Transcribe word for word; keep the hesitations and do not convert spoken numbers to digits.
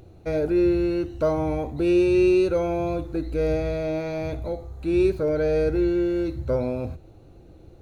ルトビロイトケオッキソレルト